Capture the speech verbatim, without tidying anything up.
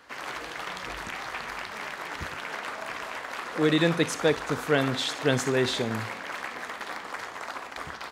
We didn't expect the French translation.